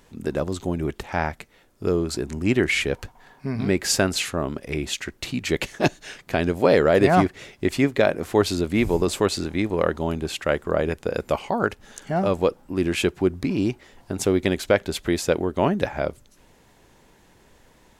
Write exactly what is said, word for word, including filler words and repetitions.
the devil's going to attack those in leadership mm-hmm. makes sense from a strategic kind of way, right? Yeah. If you if you've got forces of evil, those forces of evil are going to strike right at the at the heart yeah. of what leadership would be, and so we can expect as priests that we're going to have